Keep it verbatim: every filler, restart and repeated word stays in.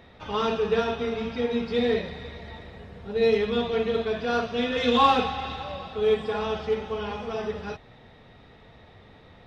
પાંચ હજાર થી નીચેની છે અને એમાં પણ જો કચાશ નહીં રહી હોત તો એ ચાર સીટ પણ આપણા જે